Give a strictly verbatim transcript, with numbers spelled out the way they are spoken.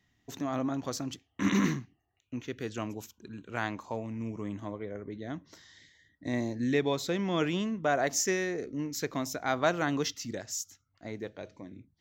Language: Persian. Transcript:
گفتیم الان من می‌خواستم چ... اون که پدرام گفت رنگ ها و نور و اینها و غیره رو بگم. لباس های مارین برعکس اون سکانس اول رنگاش تیره است اگه دقت کنی.